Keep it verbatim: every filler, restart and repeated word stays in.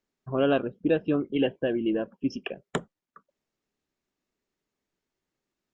Mejora la respiración y la estabilidad física.